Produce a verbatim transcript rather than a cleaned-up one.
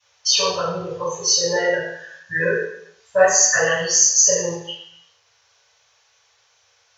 parmi les professionnels le face à l'Aris Salonique.